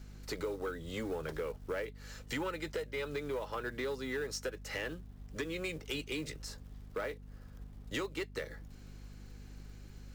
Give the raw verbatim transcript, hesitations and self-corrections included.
to go where you want to go, right? If you want to get that damn thing to one hundred deals a year instead of ten, then you need eight agents, right? You'll get there.